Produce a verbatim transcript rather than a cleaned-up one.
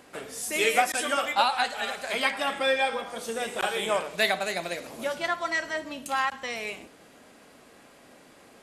Sí, señor. Ah, ah, ah, ah, ella quiere pedirle algo al presidente, señor. Dígame, dígame, dígame. Yo quiero poner de mi parte